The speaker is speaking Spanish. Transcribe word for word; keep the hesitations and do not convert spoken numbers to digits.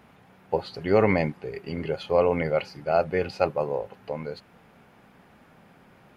Posteriormente ingresó a la Universidad de El Salvador donde estudió Derecho.